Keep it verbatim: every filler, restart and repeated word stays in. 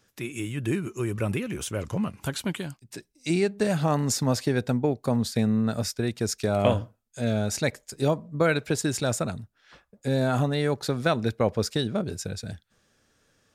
Det är ju du, Uje Brandelius. Välkommen. Tack så mycket. Är det han som har skrivit en bok om sin österrikiska ja. eh, släkt? Jag började precis läsa den. Eh, han är ju också väldigt bra på att skriva, visar det sig.